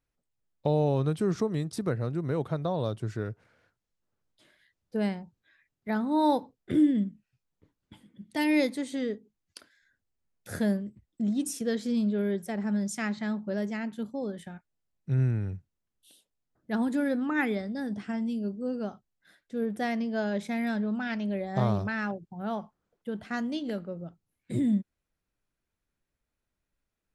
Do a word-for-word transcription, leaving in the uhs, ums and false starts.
哦，那就是说明基本上就没有看到了，就是对，然后但是就是很离奇的事情，就是在他们下山回了家之后的事儿。嗯然后就是骂人的他那个哥哥，就是在那个山上就骂那个人，也啊骂我朋友，就他那个哥哥。